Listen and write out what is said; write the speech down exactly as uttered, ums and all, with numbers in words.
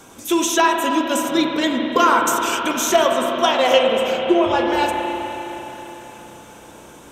Two shots and you can sleep in box. Them shells are splatter haters, doing like mass.